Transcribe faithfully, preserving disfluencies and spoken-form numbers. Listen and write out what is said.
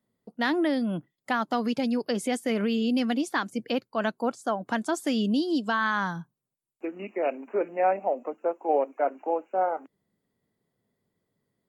อีกนางหนึ่งกล่าวต่อวิทยุเอเชียเสรีในวันที่สามสิบเอ็ดกรกฎาคมสองพันยี่สิบสี่นี้ว่าจะมีการเคลื่อนย้ายของประชากรการก่อสร้าง